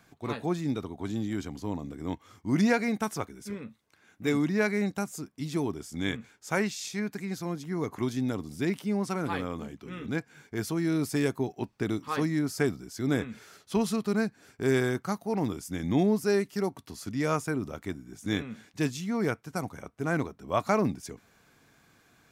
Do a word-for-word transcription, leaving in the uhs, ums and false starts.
これ個人だとか個人事業者もそうなんだけど売り上げに立つわけですよ、うん、で売り上げに立つ以上ですね、うん、最終的にその事業が黒字になると税金を納めなきゃならないというね、はいうん、えそういう制約を負ってる、はい、そういう制度ですよね、うん、そうするとね、えー、過去のですね納税記録とすり合わせるだけでですね、うん、じゃあ事業やってたのかやってないのかって分かるんですよ。